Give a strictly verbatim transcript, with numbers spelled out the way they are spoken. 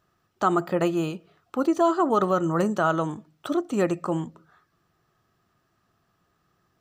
தமக்கிடையே புதிதாக ஒருவர் நுழைந்தாலும் துரத்தியடிக்கும்